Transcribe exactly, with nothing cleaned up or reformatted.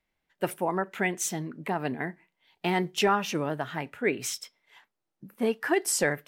the former prince and governor, and Joshua the high priest. They could serve